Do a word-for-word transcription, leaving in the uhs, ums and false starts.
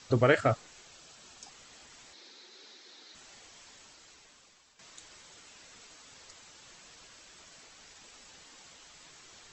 tu pareja.